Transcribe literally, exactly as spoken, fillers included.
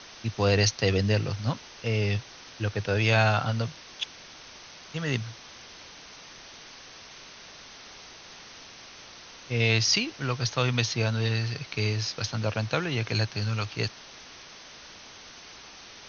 y poder este, venderlos, ¿no? Eh, lo que todavía ando... Dime, dime. Eh, sí, lo que he estado investigando es que es bastante rentable ya que la tecnología